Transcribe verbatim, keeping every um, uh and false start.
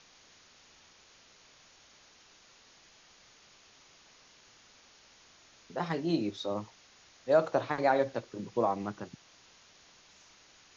ده حقيقي بصراحة. ايه اكتر حاجة عجبتك في البطولة عامة؟